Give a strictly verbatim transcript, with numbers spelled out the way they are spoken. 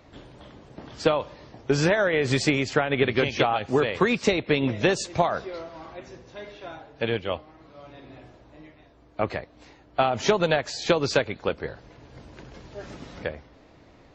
So this is Harry. As you see, he's trying to get a good shot. We're pre-taping this part. It's a tight shot. I do, Joel. Okay. Uh, show the next. Show the second clip here. Okay.